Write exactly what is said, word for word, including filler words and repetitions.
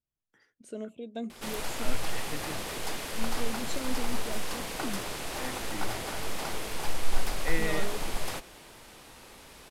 Sono fredda anch'io, sì. Ok. Anche diciamo che mi piace. Eh sì. No, E non